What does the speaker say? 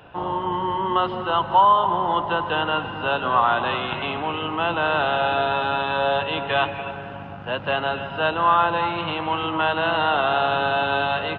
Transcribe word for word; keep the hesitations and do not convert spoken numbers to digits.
ثم استقاموا تتنزل عليهم الملائكة تتنزل عليهم الملائكة